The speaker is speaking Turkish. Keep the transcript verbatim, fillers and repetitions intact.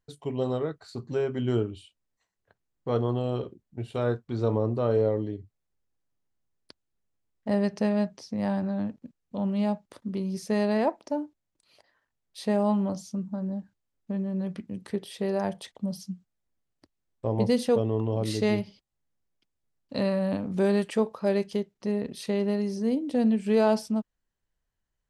kullanarak kısıtlayabiliyoruz. Ben onu müsait bir zamanda ayarlayayım. Evet evet yani onu yap bilgisayara yap da şey olmasın hani önüne bir- kötü şeyler çıkmasın. Bir Tamam, de ben çok onu halledeyim. şey e, böyle çok hareketli şeyler izleyince hani rüyasına